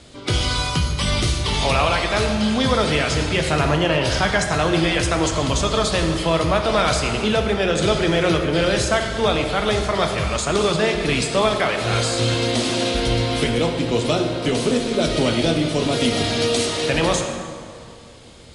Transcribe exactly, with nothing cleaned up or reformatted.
Hola, hola, ¿qué tal? Muy buenos días. Empieza la mañana en Jaca, hasta la una y media estamos con vosotros en formato magazine. Y lo primero es lo primero, lo primero es actualizar la información. Los saludos de Cristóbal Cabezas. Federópticos Val te ofrece la actualidad informativa. Tenemos